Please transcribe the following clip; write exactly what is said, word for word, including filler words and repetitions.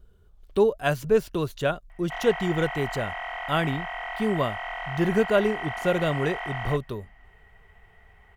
तो ॲस्बेस्टोसच्या उच्च तीव्रतेच्या आणि किंवा दीर्घकालीन उत्सर्गामुळे उद्भवतो.